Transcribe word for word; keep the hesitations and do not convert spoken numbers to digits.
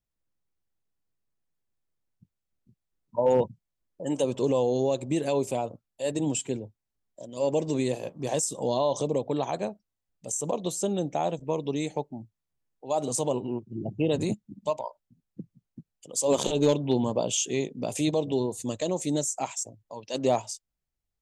هو انت بتقول هو هو كبير قوي فعلا، هي دي المشكله. يعني هو برضه بيح- بيحس هو اه خبره وكل حاجه، بس برضه السن انت عارف برضه ليه حكم. وبعد الاصابه ال- الاخيره دي طبعا، الاصابه الاخيره دي برضه ما بقاش ايه، بقى في برضه في مكانه في ناس احسن او بتأدي احسن.